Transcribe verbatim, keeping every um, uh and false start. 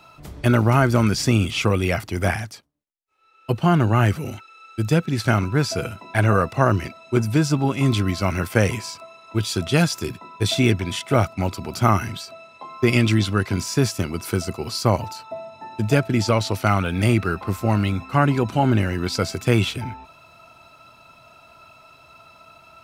and arrived on the scene shortly after that. Upon arrival, the deputies found Rissa at her apartment with visible injuries on her face, which suggested that she had been struck multiple times. The injuries were consistent with physical assault. The deputies also found a neighbor performing cardiopulmonary resuscitation.